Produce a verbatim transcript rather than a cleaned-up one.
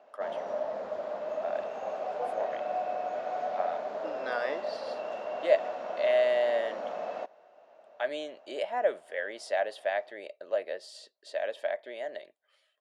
grungy uh, for me. Um, nice. Yeah, and I mean, it had a very satisfactory, like a s- satisfactory ending.